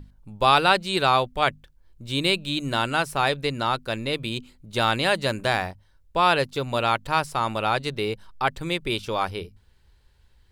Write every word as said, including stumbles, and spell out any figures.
बालाजी राव भट, जि'नें गी नानासाहेब दे नांऽ कन्नै बी जानेआ जंदा ऐ, भारत च मराठा सामराज दे अठमें पेशवा हे।